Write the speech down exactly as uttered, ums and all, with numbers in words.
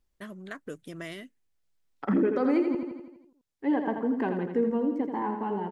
Tao không lắp được nha má. Ừ, tao biết. Bây giờ tao cũng cần mày tư vấn cho tao coi là